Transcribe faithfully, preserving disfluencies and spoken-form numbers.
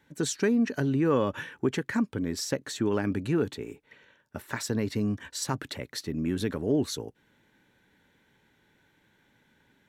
the strange allure which accompanies sexual ambiguity, a fascinating subtext in music of all sorts.